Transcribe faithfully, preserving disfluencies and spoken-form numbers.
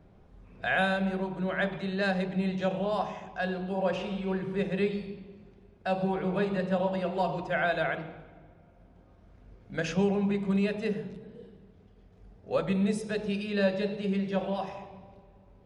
عامر بن عبد الله بن الجراح القرشي الفهري أبو عبيدة رضي الله تعالى عنه، مشهور بكنيته. وبالنسبة إلى جده الجراح